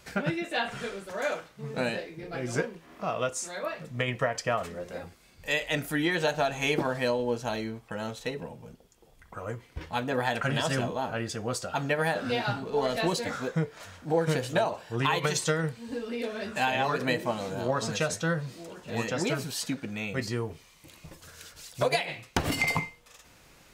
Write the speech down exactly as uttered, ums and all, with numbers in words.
Well, you just asked if it was the road. Right. Exa oh, that's the right main practicality right there. Yeah. And for years I thought Haverhill was how you pronounced Haverhill, but really, I've never had it pronounced out loud. How do you say Worcester? I've never had it. Yeah, well, it's Worcester, but Worcester. No, Leominster. Leominster. I always made fun of that. Worcester. Worcester. We have some stupid names. We do. Okay.